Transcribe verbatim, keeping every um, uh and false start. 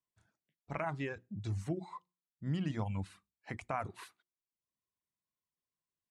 prawie dwóch milionów hektarów.